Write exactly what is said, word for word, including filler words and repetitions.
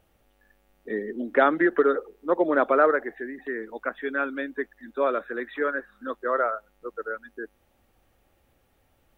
eh, un cambio, pero no como una palabra que se dice ocasionalmente en todas las elecciones, sino que ahora creo que realmente